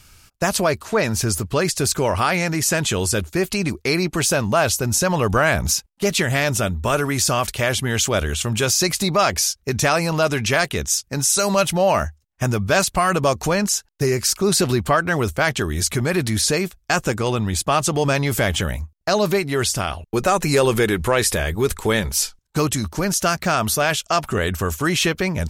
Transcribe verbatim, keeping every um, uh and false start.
That's why Quince is the place to score high-end essentials at fifty to eighty percent less than similar brands. Get your hands on buttery soft cashmere sweaters from just sixty bucks, Italian leather jackets, and so much more. And the best part about Quince, they exclusively partner with factories committed to safe, ethical, and responsible manufacturing. Elevate your style without the elevated price tag with Quince. Go to quince.com slash upgrade for free shipping and